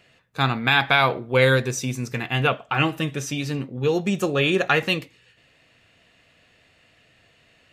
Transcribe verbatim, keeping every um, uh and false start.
kind of map out where the season's going to end up. I don't think the season will be delayed. I think